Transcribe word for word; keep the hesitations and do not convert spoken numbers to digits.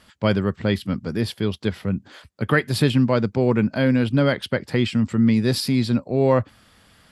by the replacement, but this feels different. A great decision by the board and owners. No expectation from me this season or